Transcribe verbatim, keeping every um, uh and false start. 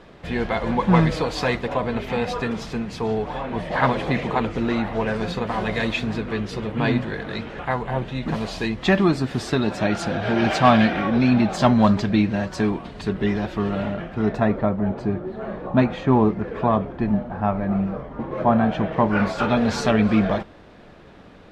You about whether mm. we sort of saved the club in the first instance, or how much people kind of believe whatever sort of allegations have been sort of made. Really, how how do you kind of see? Jed was a facilitator at the time. It needed someone to be there to to be there for uh, for the takeover and to make sure that the club didn't have any financial problems. I don't necessarily mean by